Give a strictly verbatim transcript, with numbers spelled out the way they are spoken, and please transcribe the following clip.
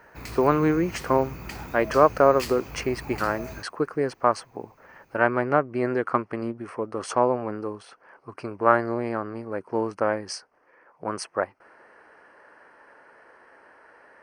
So when we reached home, I dropped out of the chase behind as quickly as possible, that I might not be in their company before those solemn windows, looking blindly on me like closed eyes once bright.